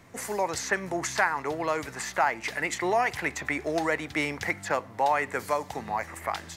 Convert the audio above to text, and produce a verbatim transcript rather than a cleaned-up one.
Awful lot of cymbal sound all over the stage, and it's likely to be already being picked up by the vocal microphones.